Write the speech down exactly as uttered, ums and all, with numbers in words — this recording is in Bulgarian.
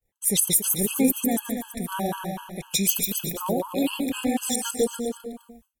Съществуването на това чисто зло или нашата